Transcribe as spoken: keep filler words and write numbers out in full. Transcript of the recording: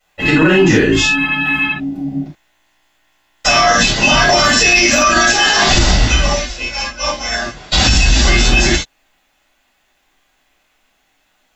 The Rangers. My War City's under attack! Don't see that nowhere.